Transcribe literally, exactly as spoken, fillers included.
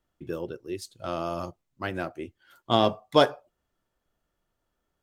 build at least. Uh, might not be. Uh, but